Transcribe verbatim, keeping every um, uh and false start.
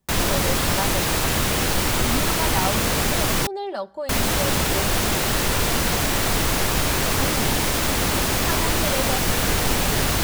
손을 넣고 있는 것이고